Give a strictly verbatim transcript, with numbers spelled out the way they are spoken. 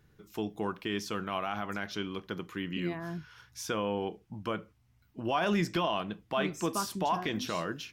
full court case or not. I haven't actually looked at the preview. Yeah. So, but while he's gone, Pike puts Spock, Spock in charge. in charge.